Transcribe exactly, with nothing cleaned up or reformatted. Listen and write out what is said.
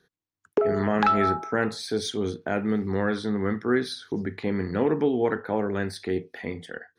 Among his apprentices was Edmund Morison Wimperis, who became a notable watercolor landscape painter.